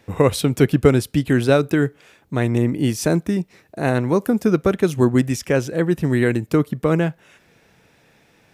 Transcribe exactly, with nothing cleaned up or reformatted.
Awesome Tokipona speakers out there. My name is Santi and welcome to the podcast where we discuss everything regarding Tokipona.